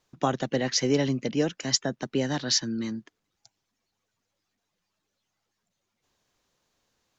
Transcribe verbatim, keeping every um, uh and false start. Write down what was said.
Una porta per accedir a l'interior que ha estat tapiada recentment.